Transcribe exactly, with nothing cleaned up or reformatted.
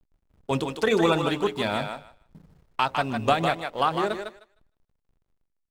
Untuk triwulan berikutnya akan banyak lahir